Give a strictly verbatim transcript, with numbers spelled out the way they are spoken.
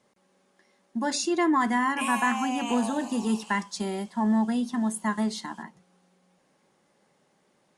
با شیر مادر و بهای بزرگ یک بچه تا موقعی که مستقل شود.